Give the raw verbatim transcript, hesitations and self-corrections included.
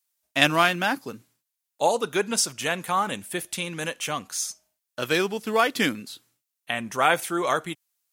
And Ryan Macklin. All the goodness of Gen Con in fifteen-minute chunks. Available through iTunes. And Drive-Thru R P G.